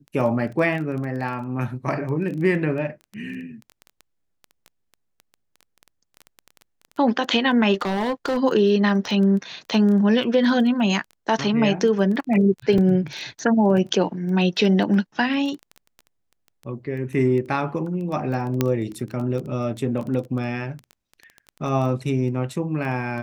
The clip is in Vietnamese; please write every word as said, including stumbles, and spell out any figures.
kiểu mày quen rồi mày làm gọi là huấn luyện viên được ấy. Không, tao thấy là mày có cơ hội làm thành thành huấn luyện viên hơn ấy mày ạ. Tao À, thấy thế mày á? tư vấn rất là nhiệt tình, xong rồi kiểu mày truyền động lực vai. Ok, thì tao cũng gọi là người để truyền cảm lực, ờ, truyền động lực mà. Ờ, thì nói chung là